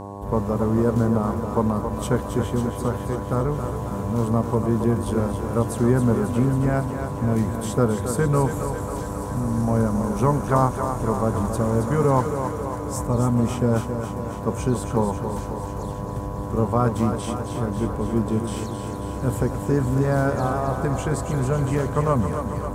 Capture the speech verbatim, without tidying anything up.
Podarujemy na ponad trzech tysiącach hektarów. Można powiedzieć, że pracujemy rodzinnie. Moich czterech synów, moja małżonka prowadzi całe biuro. Staramy się to wszystko prowadzić, jakby powiedzieć, efektywnie, a tym wszystkim rządzi ekonomia.